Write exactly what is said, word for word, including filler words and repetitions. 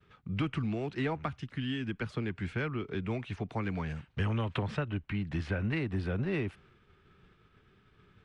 de tout le monde, et en particulier des personnes les plus faibles, et donc il faut prendre les moyens. Mais on entend ça depuis des années et des années.